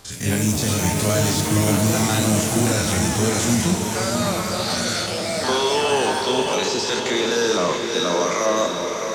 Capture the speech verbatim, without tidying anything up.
Eran hinchas habituales, no alguna mano oscura en todo el asunto. Todo, todo parece ser que viene de la, de la barra